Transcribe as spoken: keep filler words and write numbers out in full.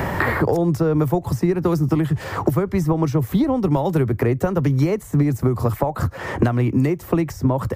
Und äh, wir fokussieren uns natürlich auf etwas, wo wir schon vierhundert Mal darüber geredet haben, aber jetzt wird es wirklich Fakt, nämlich Netflix macht